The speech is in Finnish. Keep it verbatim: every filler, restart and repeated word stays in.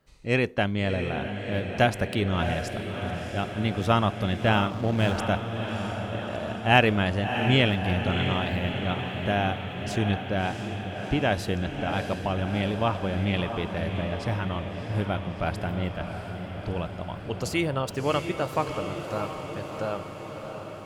Erittäin mielellään tästäkin aiheesta. Ja niin kuin sanottu, niin tämä on mun mielestä äärimmäisen mielenkiintoinen aihe, ja tämä synnyttää, pitäisi synnyttää aika paljon mieli, vahvoja mielipiteitä, ja sehän on hyvä, kun päästään niitä tuulettamaan. Mutta siihen asti voidaan pitää faktana, että, että